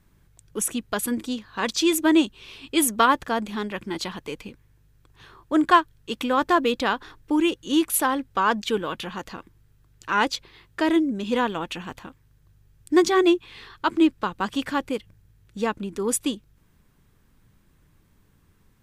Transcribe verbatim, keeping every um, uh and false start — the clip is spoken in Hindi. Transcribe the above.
उसकी पसंद की हर चीज बने, इस बात का ध्यान रखना चाहते थे। उनका इकलौता बेटा पूरे एक साल बाद जो लौट रहा था, आज करण मेहरा लौट रहा था। न जाने अपने पापा की खातिर या अपनी दोस्ती।